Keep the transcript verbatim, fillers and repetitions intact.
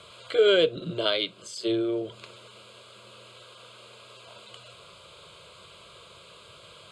Good night, Zoo.